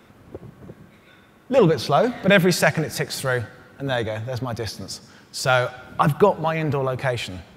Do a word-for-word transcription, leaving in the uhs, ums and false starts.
A little bit slow, but every second it ticks through, and there you go, there's my distance. So I've got my indoor location.